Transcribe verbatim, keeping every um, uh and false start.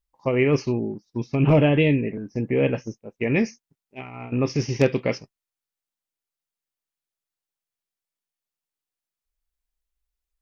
jodido su, su zona horaria en el sentido de las estaciones. Ah, no sé si sea tu caso.